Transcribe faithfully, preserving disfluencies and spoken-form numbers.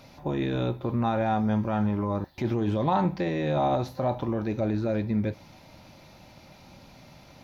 apoi turnarea membranelor hidroizolante, a straturilor de egalizare din beton.